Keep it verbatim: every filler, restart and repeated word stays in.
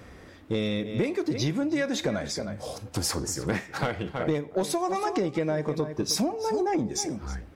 えー、勉強って自分でやるしかないですよね。本当にそうですよね。はい。で、教わらなきゃいけないことってそんなにないんですよ。はい。